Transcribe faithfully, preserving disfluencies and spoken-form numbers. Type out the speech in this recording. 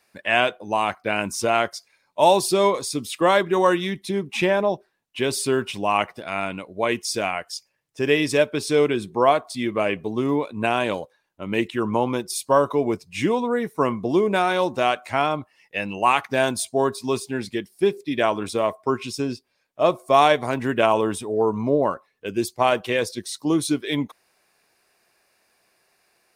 at Locked On Sox. Also, subscribe to our YouTube channel. Just search Locked On White Sox. Today's episode is brought to you by Blue Nile. Now make your moment sparkle with jewelry from Blue Nile dot com, and Locked On Sports listeners get fifty dollars off purchases of five hundred dollars or more. This podcast exclusive includes